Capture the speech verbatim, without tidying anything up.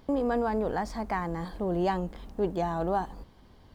มีวันวันหยุดราชการนะรู้หรือยังหยุดยาวด้วย